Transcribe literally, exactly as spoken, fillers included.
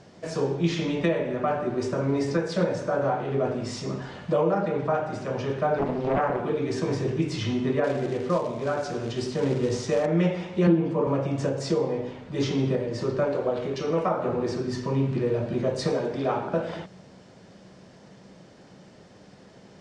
I cimiteri da parte di questa amministrazione è stata elevatissima. Da un lato infatti stiamo cercando di migliorare quelli che sono i servizi cimiteriali veri e propri grazie alla gestione di S M e all'informatizzazione dei cimiteri. Soltanto qualche giorno fa abbiamo reso disponibile l'applicazione Aldilab